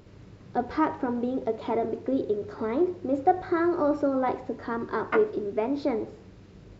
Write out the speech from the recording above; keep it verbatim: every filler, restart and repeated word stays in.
apart from being academically inclined Mister Pang also likes to come up with inventions